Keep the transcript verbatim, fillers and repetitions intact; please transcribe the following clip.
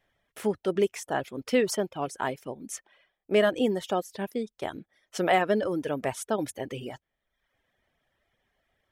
Fotoblixtar från tusentals iPhones, medan innerstadstrafiken, som även under de bästa omständigheter